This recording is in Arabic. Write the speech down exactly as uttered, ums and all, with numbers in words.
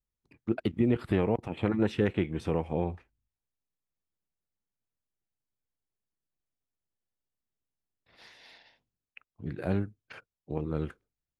لا اديني اختيارات عشان انا شاكك بصراحة. اه. القلب ولا الكلى